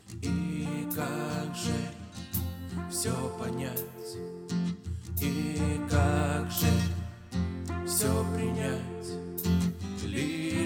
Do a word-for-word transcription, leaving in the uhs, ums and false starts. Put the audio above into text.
И как же все понять, и как же все принять.